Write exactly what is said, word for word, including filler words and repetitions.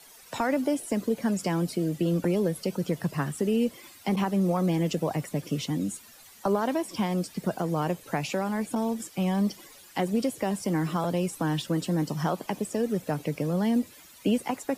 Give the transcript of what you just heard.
Part of this simply comes down to being realistic with your capacity and having more manageable expectations. A lot of us tend to put a lot of pressure on ourselves, and as we discussed in our holiday slash winter mental health episode with Doctor Gilliland, these expectations